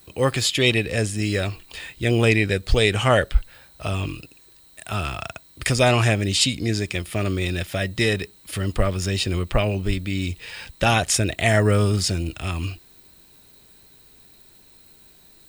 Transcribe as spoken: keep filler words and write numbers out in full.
orchestrated as the uh, young lady that played harp, um, uh, because I don't have any sheet music in front of me, and if I did for improvisation, it would probably be dots and arrows and um,